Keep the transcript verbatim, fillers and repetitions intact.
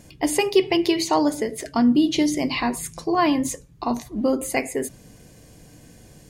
Asanke Panke solicits on beaches and has clients of both sexes.